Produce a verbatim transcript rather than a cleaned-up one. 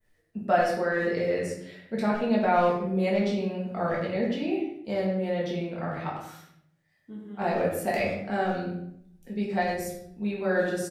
buzzword is we're talking about managing our energy and managing our health, Mhm. I would say, um, because we were just